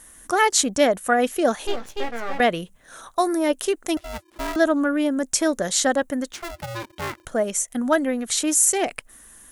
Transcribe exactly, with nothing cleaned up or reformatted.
Glad she did, for I feel hate already. Only I keep thinking little Maria Matilda shut up in the place and wondering if she's sick.